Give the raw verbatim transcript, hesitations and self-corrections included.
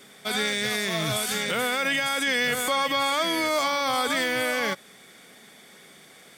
ارقدي بابا